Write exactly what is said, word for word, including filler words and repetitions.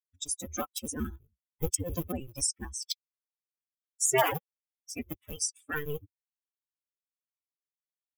Rochester dropped his arm, and turned away in disgust. "Sir," said the priest, frowning.